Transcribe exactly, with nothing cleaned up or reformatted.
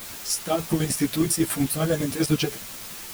Statul, instituții funcționale în interesul cetățenilor.